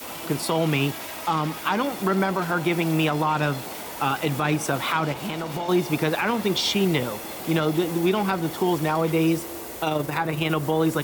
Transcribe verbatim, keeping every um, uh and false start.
console me. Um, I don't remember her giving me a lot of uh, advice of how to handle bullies because I don't think she knew. You know, th we don't have the tools nowadays of how to handle bullies like